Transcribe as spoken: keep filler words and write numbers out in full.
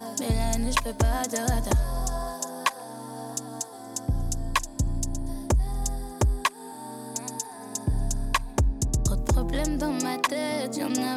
Mira, je peux pas te rater. Trop de problèmes dans ma tête, y'en a